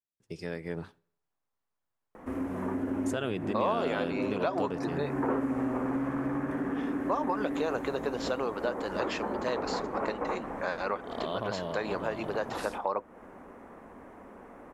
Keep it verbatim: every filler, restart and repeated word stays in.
دي كده كده. ثانوي اه الدنيا الدنيا يعني لا بطلت يعني. وابتدائي. اه بقول لك ايه، انا كده كده ثانوي بدات الاكشن بتاعي بس في مكان تاني، يعني رحت المدرسه اه التانيه بقى دي بدات فيها الحوار